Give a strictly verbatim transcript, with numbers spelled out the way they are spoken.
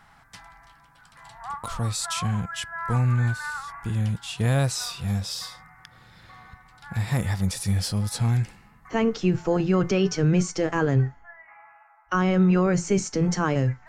Christchurch, Bournemouth, B H. Yes, yes. I hate having to do this all the time. Thank you for your data, Mister Allen. I am your assistant Io.